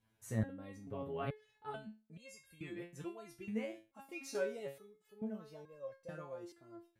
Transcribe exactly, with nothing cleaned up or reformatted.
sound amazing, by the way. Um, music for you, has it always been there? I think so, yeah. From from when I was younger, like Dad always kind of